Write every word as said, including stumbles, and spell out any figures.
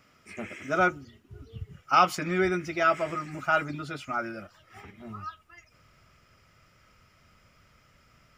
जरा आपसे निवेदन है कि आप अपने मुखार बिंदु से सुना दे जरा।